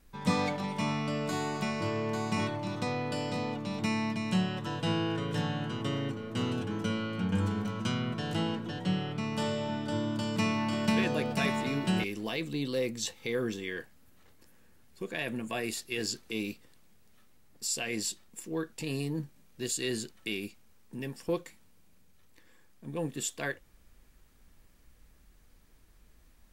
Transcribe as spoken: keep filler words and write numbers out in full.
Today I'd like to tie for you a Lively Legs hare's ear. The hook I have in the vise is a size fourteen. This is a nymph hook. I'm going to start